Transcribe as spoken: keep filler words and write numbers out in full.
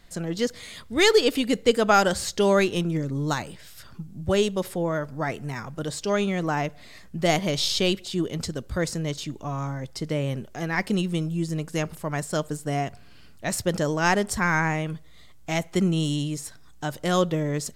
Or just really, if you could think about a story in your life, way before right now, but a story in your life that has shaped you into the person that you are today. And, and I can even use an example for myself is that I spent a lot of time at the knees of elders